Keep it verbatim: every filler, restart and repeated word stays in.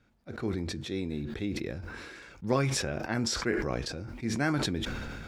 according to Geniepedia, writer and scriptwriter. He's an amateur magician